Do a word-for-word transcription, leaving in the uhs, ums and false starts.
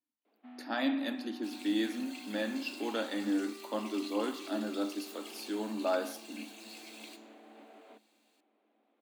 Kein endliches Wesen, Mensch oder Engel, konnte solch eine Satisfaktion leisten.